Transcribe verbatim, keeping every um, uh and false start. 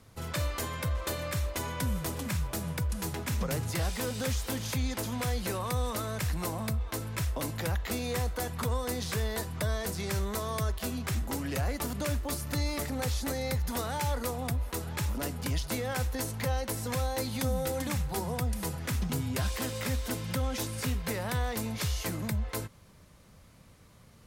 Бродяга дождь стучит в мое окно. Он, как и я, такой же одинокий, гуляет вдоль пустых ночных дворов в надежде отыскать свою любовь. И я, как этот дождь, тебя ищу.